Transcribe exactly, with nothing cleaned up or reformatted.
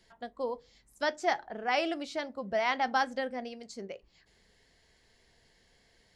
కు స్వచ్ఛ రైలు మిషన్ కు brand ambassador గా నియమించింది.